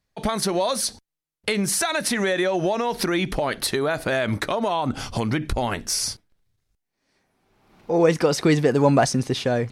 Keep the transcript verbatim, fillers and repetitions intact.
Top answer was Insanity Radio one oh three point two F M. Come on, one hundred points. Always got to squeeze a bit of the Wombats into the show.